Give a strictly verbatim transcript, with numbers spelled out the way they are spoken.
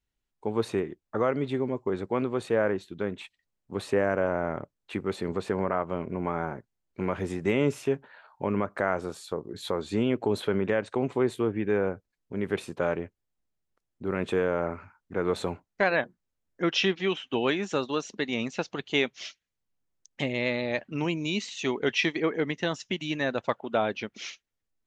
Com você. Agora me diga uma coisa, quando você era estudante, você era, tipo assim, você morava numa, numa residência ou numa casa so- sozinho, com os familiares? Como foi a sua vida universitária durante a graduação? Cara, eu tive os dois, as duas experiências, porque é, no início eu tive, eu, eu me transferi, né, da faculdade.